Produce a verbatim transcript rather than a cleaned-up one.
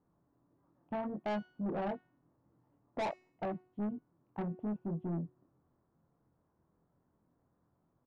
N S C S, Sports S G, and T C G.